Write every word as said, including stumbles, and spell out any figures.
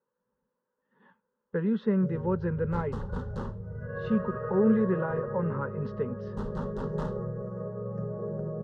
Perusing the woods in the night, she could only rely on her instincts.